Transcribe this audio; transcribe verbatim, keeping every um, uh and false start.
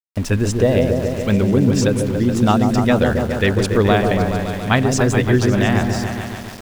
And to this day, when the wind sets the reeds nodding together, they whisper laughing, Midas has the ears of an ass.